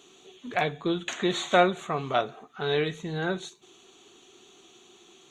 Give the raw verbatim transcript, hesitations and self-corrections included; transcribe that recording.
A good crystal from bad, and everything else